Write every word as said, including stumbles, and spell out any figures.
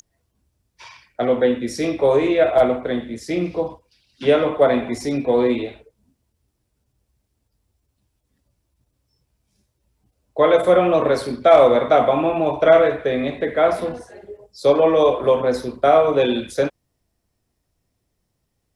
a los veinticinco días, a los treinta y cinco y a los cuarenta y cinco días. ¿Cuáles fueron los resultados, verdad? Vamos a mostrar este, en este caso solo lo, los resultados del centro